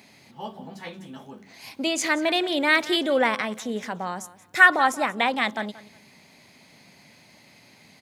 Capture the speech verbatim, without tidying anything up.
เพราะผมต้องใช้จริงๆนะคุณดิฉันไม่ได้มีหน้าที่ดูแล ไอ ที ค่ะบอสถ้าบอสอยากได้งานตอนนี้